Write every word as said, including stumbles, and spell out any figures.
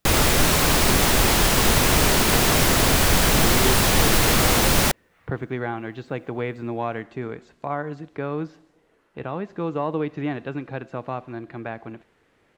Perfectly round, or just like the waves in the water too. As far as it goes, it always goes all the way to the end. It doesn't cut itself off and then come back when it